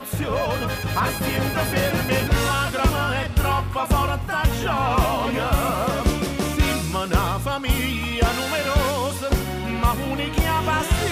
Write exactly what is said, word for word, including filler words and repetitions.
Assienta ferme, la grama è troppo forte a gioia. Siamo una famiglia numerosa, ma unica passione.